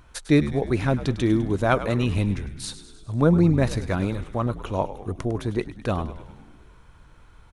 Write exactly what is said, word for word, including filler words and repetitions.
did what we had to do without any hindrance, and when we met again at one o'clock reported it done.